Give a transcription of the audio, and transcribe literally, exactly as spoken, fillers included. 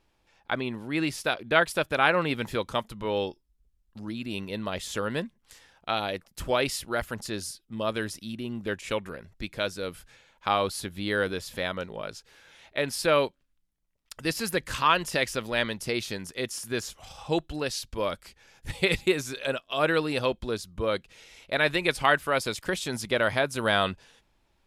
I mean, really stuff, dark stuff that I don't even feel comfortable reading in my sermon. Uh, it twice references mothers eating their children because of how severe this famine was. And so this is the context of Lamentations. It's this hopeless book. It is an utterly hopeless book. And I think it's hard for us as Christians to get our heads around